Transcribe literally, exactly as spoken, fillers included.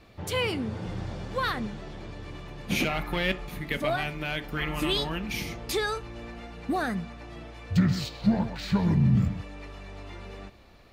two, one. Shockwave, if you get Four, behind that green one three, on orange. Two, one. Destruction.